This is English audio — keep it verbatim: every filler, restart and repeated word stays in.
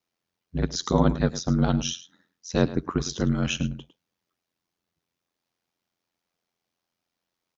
"Let's go and have some lunch," said the crystal merchant.